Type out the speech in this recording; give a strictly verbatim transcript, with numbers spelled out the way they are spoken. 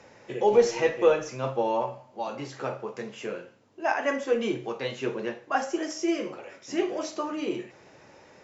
it always happen Singapore. Wow, this guy potential. Like Adam Suhaili, potential, potential, but still the same, same old story.